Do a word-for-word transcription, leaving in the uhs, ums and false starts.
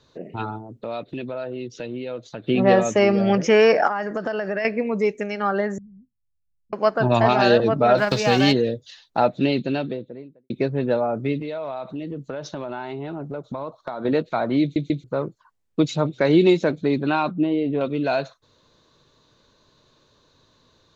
हाँ, तो आपने बड़ा ही सही और सटीक जवाब वैसे दिया है। मुझे आज पता लग रहा है कि मुझे इतनी नॉलेज है, तो बहुत हाँ अच्छा हाँ, जा रहा है, ये बहुत बात मजा तो भी आ रहा सही है। है। आपने इतना बेहतरीन तरीके से जवाब भी दिया, और आपने जो प्रश्न बनाए हैं मतलब बहुत काबिले तारीफ ही, मतलब कुछ हम कह ही नहीं सकते, इतना आपने ये जो अभी लास्ट